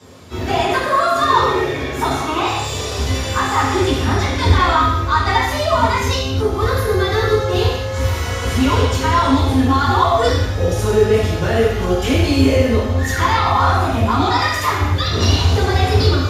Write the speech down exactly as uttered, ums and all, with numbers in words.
連続放送。そして朝くじさんじゅっぷんからは新しいお話。ここのつの魔道具って強い力を持つ魔道具。恐るべき魔力を手に入れるの。力を合わせて守らなくちゃ。友達にも